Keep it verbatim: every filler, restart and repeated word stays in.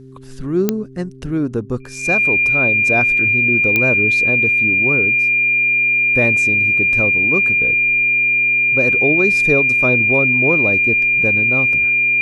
through and through the book several times after he knew the letters and a few words, fancying he could tell the look of it, but had always failed to find one more like it than another.